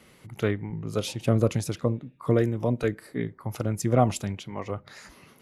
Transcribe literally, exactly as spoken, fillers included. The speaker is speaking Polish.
tutaj zacznę, chciałem zacząć też kon, kolejny wątek konferencji w Ramstein, czy może